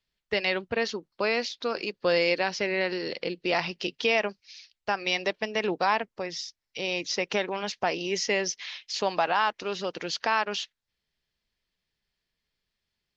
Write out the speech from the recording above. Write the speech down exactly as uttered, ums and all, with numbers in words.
tener un presupuesto y poder hacer el, el viaje que quiero. También depende del lugar, pues eh, sé que algunos países son baratos, otros caros.